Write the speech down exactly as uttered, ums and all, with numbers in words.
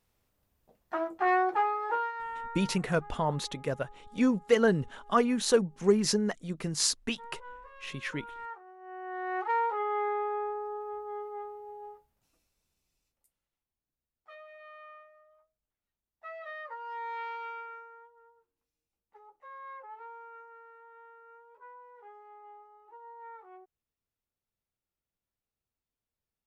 Beating her palms together. "You villain! Are you so brazen that you can speak?" she shrieked.